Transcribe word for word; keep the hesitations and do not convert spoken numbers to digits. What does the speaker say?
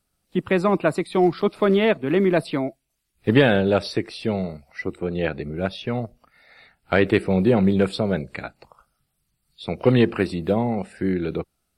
qui présente la section chaudefonnière de l'émulation. Eh bien, la section chaudefonnière d'émulation a été fondée en mille neuf cent vingt-quatre. Son premier président fut le docteur